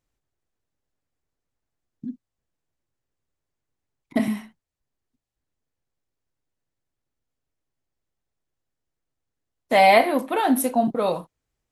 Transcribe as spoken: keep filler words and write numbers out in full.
Sério? Por onde você comprou?